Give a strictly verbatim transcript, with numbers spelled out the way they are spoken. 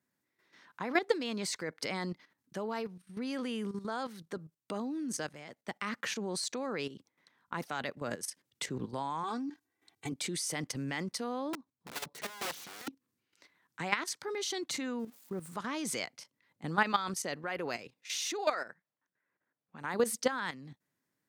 I read the manuscript, and though I really loved the bones of it, the actual story, I thought it was too long and too sentimental, too mushy. I asked permission to revise it, and my mom said right away, "Sure." When I was done,